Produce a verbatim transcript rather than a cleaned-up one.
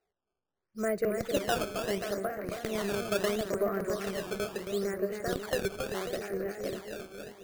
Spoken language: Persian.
مجله کتاب انتقال پیش می‌آمد و با اینکه با آن روحانیت و بزرگی نداشتم خیلی خوب ازش می‌رسیدم.